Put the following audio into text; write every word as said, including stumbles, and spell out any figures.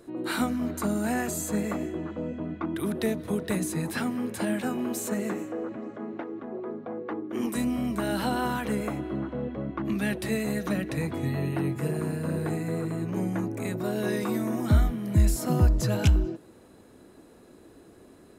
हम तो ऐसे टूटे फूटे से थम थड़म से दिन दहाड़े बैठे बैठे गिर गए मुंह के बल यूं हमने सोचा